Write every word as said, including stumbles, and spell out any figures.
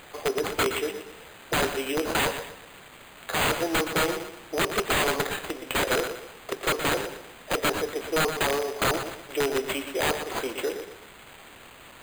for this patient was the use of carbamazepine multi-column inhibitor to prevent and identify during the G C R procedure.